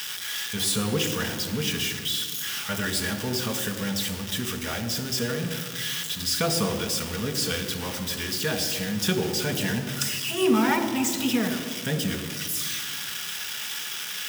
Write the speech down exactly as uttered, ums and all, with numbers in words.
If so, which brands and which issues? Are there examples healthcare brands can look to for guidance in this area? To discuss all of this, I'm really excited to welcome today's guest, Karen Tibbles. Hi, Karen. Hey, Mark. Nice to be here. Thank you.